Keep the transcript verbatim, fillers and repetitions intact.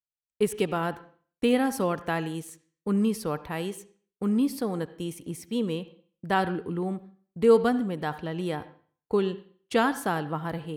اس کے بعد تیرہ سو اڈتالیس، انیس سو اٹھایس، انیس سو انتیس عیسوی میں دارالعلوم دیوبند میں داخلہ لیا کل چار سال وہاں رہے۔